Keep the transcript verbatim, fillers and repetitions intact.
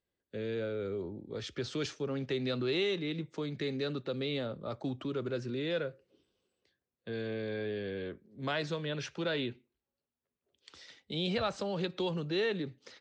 É, as pessoas foram entendendo ele, ele foi entendendo também a, a cultura brasileira, é, mais ou menos por aí. Em relação ao retorno dele,